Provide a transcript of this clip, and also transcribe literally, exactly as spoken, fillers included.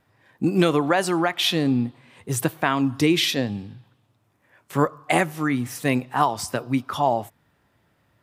No, the resurrection is the foundation for everything else that we call